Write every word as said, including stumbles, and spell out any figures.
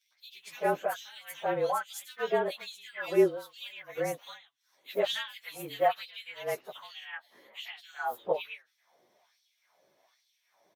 Still trust anytime you want. He's got to think he's going to wheel this game in the Grand Slam. If not, then he's definitely going to be the next opponent after. Uh, so here.